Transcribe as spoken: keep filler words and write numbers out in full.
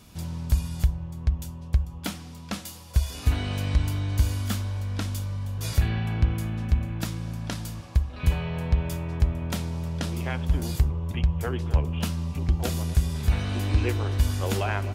We have to be very close to the company to deliver the land